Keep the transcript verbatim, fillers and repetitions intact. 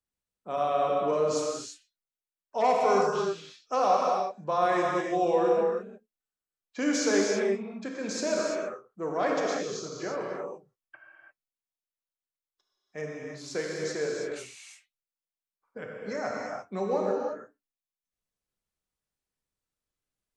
uh, was offered up by the Lord to Satan to consider the righteousness of Job. And Satan said, yeah, no wonder.